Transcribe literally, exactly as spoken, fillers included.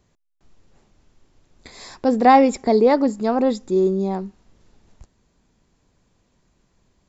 поздравить коллегу с днем рождения